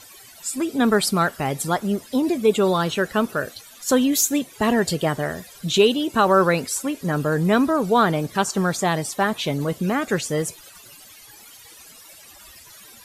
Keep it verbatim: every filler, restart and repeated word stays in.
Sleep Number smart beds let you individualize your comfort, so you sleep better together. J D Power ranks Sleep Number number one in customer satisfaction with mattresses